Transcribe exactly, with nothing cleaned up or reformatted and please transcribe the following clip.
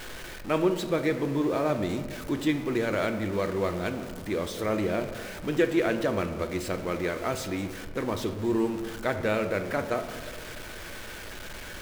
Namun sebagai pemburu alami, kucing peliharaan di luar ruangan di Australia menjadi ancaman bagi satwa liar asli termasuk burung, kadal, dan katak